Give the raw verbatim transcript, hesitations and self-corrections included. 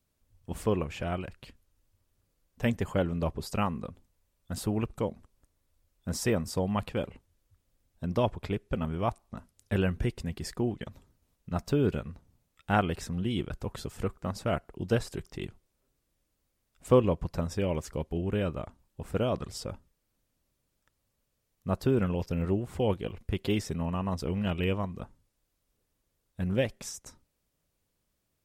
och full av kärlek. Tänk dig själv en dag på stranden. En soluppgång. En sen sommarkväll. En dag på klipporna vid vattnet. Eller en picknick i skogen. Naturen är liksom livet också fruktansvärt och destruktiv. Full av potential att skapa oreda och förödelse. Naturen låter en rovfågel picka i sig någon annans unga levande. En växt